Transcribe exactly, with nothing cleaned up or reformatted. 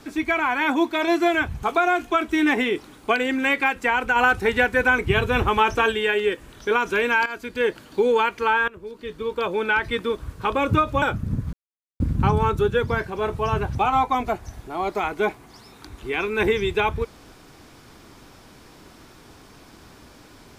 શિકાર આરે હું કરે છે ને ખબર જ પડતી નહીં પણ એમ નહીં કે ચાર દાડા થઈ જતે તાણ ઘેર જઈને સમાચાર લઈ આવીએ પેલા જઈને આવ્યા છે તે હું વાત લાયા હું કીધું કે હું ના કીધું ખબર તો પડે હા જોજે કોઈ ખબર પડે બારો કામ કર ના તો આજે ઘેર નહીં વિજાપુર